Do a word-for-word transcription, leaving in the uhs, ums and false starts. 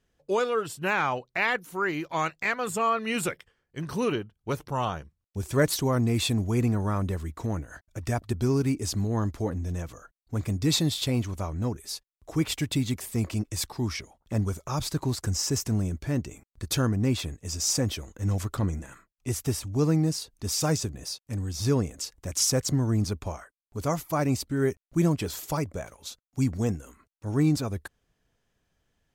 Oilers Now, ad-free on Amazon Music, included with Prime. With threats to our nation waiting around every corner, adaptability is more important than ever. When conditions change without notice, quick strategic thinking is crucial. And with obstacles consistently impending, determination is essential in overcoming them. It's this willingness, decisiveness, and resilience that sets Marines apart. With our fighting spirit, we don't just fight battles, we win them. Marines are the